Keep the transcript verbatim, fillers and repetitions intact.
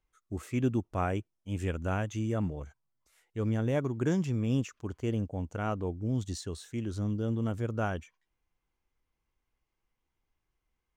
o Filho do Pai em verdade e amor. Eu me alegro grandemente por ter encontrado alguns de seus filhos andando na verdade.